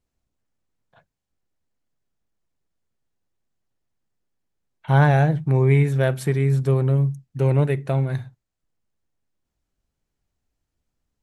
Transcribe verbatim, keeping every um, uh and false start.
हाँ यार, movies web series दोनों दोनों देखता हूँ मैं।